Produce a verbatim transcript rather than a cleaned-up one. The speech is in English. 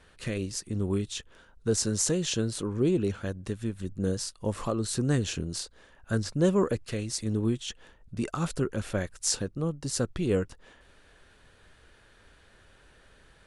case in which the sensations really had the vividness of hallucinations, and never a case in which the after effects had not disappeared